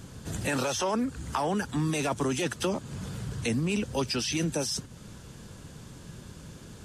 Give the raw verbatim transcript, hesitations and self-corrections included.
en razón a un megaproyecto en mil ochocientas